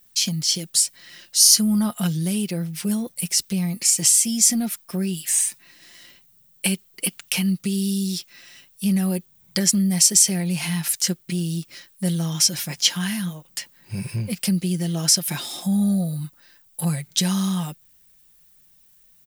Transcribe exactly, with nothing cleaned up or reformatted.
relationships, sooner or later, will experience a season of grief. It it can be, you know, it doesn't necessarily have to be the loss of a child. Mm-hmm. It can be the loss of a home or a job.